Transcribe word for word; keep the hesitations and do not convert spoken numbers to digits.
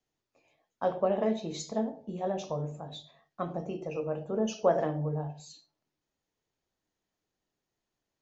Al quart registre hi ha les golfes, amb petites obertures quadrangulars.